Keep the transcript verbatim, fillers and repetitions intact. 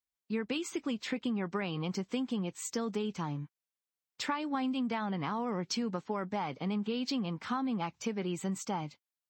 You're basically tricking your brain into thinking it's still daytime. Try winding down an hour or two before bed and engaging in calming activities instead.